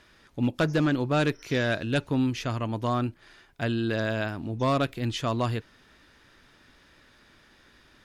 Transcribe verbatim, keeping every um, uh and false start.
ومقدما أبارك لكم شهر رمضان المبارك إن شاء الله.